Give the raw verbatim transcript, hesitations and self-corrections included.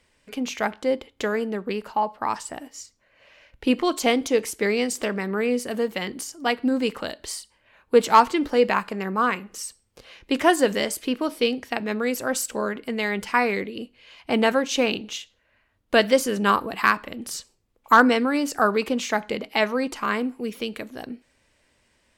constructed during the recall process. People tend to experience their memories of events like movie clips, which often play back in their minds. Because of this, people think that memories are stored in their entirety and never change, but this is not what happens. Our memories are reconstructed every time we think of them.